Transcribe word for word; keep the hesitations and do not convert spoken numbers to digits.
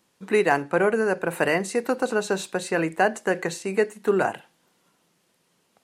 Supliran per orde de preferència totes les especialitats de què siga titular.